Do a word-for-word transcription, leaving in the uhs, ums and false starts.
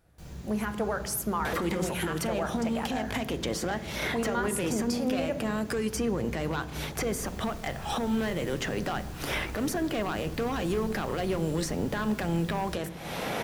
We have to work smart. 配套服務即係 home care packages 咧，就會被新嘅家居支援計劃，即係 support at home 咧嚟到取代。咁新計劃亦都係要求咧用戶承擔更多嘅。